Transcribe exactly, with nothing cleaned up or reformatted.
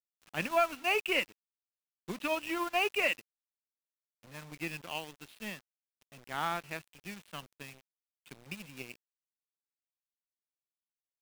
I knew I was naked. Who told you you were naked? And then we get into all of the sin. And God has to do something to mediate.